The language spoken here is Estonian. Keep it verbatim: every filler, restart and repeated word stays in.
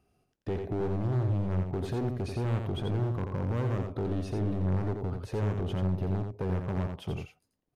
Tegu on minu hinnangul selge seaduselüngaga, vaevalt oli selline olukord seadusandja mõte ja kavatsus.